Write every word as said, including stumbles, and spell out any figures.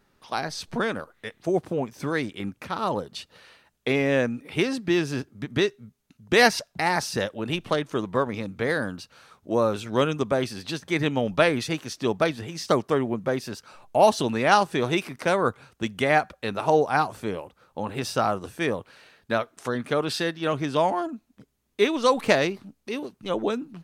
class sprinter at four point three in college. And his business, b- best asset when he played for the Birmingham Barons was running the bases. Just get him on base, he could steal bases. He stole thirty-one bases. Also in the outfield, he could cover the gap and the whole outfield on his side of the field. Now, Francona said, you know, his arm, it was okay. It was, you know, wasn't